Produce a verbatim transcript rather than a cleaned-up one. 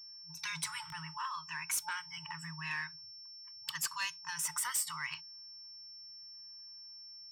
they're doing really well. They're expanding everywhere. It's quite a success story.